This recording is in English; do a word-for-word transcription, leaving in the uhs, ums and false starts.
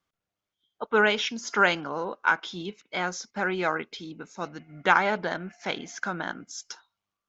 Operation Strangle achieved air superiority before the Diadem phase commenced.